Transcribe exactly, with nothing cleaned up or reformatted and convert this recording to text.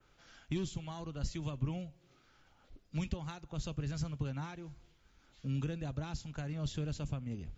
Wilson Mauro da Silva Brum, muito honrado com a sua presença no plenário. Um grande abraço, um carinho ao senhor e à sua família.